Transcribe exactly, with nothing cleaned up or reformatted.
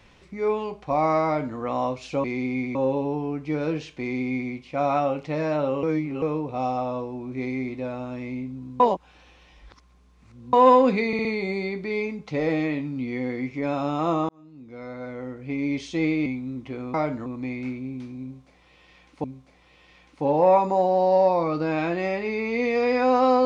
You'll partner of soldier's speech, I'll tell you how he died. Oh, oh, he been ten years younger, he seemed to partner me. For, for more than any other